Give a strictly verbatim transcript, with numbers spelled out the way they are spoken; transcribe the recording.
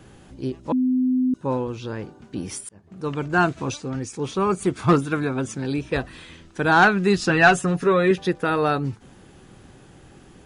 i položaj pisca. Dobar dan, poštovani slušalci, pozdravlja vas Meliha Pravdić, a ja sam upravo iščitala